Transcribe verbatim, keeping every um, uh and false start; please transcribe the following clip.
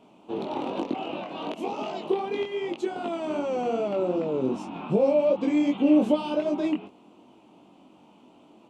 Vai, Corinthians! Rodrigo Varanda em